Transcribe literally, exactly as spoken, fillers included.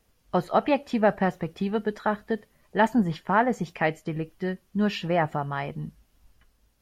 Aus objektiver Perspektive betrachtet lassen sich Fahrlässigkeitsdelikte nur schwer vermeiden.